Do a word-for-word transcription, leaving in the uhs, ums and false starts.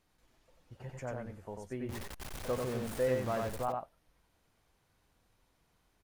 He kept driving at full speed, totally unfazed by the flap.